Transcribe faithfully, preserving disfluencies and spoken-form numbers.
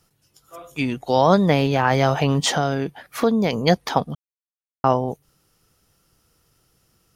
如果你也有興趣，歡迎一同搜購